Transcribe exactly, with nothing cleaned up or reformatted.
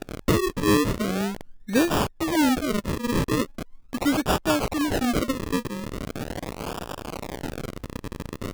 This is an important because it starts to listen to the